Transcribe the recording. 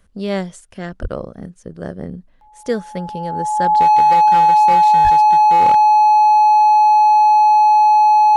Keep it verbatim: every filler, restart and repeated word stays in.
Yes, capital, answered Levin, still thinking of the subject of their conversation just before.